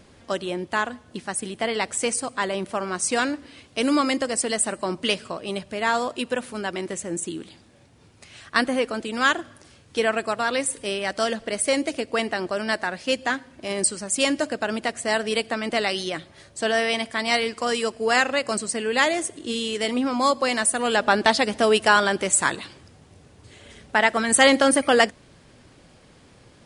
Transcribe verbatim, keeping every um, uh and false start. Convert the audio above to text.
orientar y facilitar el acceso a la información en un momento que suele ser complejo, inesperado y profundamente sensible. Antes de continuar, quiero recordarles eh, a todos los presentes que cuentan con una tarjeta en sus asientos que permite acceder directamente a la guía. Solo deben escanear el código cu erre con sus celulares y del mismo modo pueden hacerlo en la pantalla que está ubicada en la antesala. Para comenzar entonces con la